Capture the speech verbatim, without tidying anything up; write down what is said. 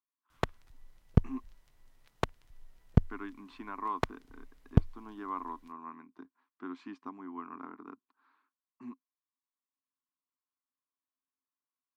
Pero sin arroz. Eh, esto no lleva arroz normalmente. Pero sí está muy bueno, la verdad.